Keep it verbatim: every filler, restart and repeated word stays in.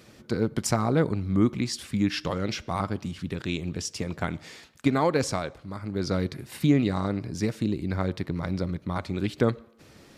bezahle und möglichst viel Steuern spare, die ich wieder reinvestieren kann. Genau deshalb machen wir seit vielen Jahren sehr viele Inhalte gemeinsam mit Martin Richter.